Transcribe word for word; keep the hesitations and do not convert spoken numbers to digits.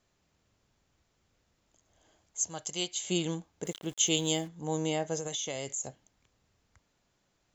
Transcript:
смотреть фильм приключения мумия возвращается